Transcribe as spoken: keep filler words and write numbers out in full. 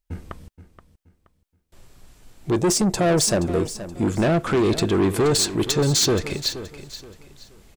With this entire assembly, you've now created a reverse return circuit.